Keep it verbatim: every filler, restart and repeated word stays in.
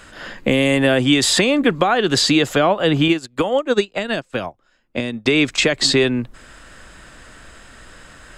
And uh, he is saying goodbye to the C F L, and he is going to the N F L. And Dave checks in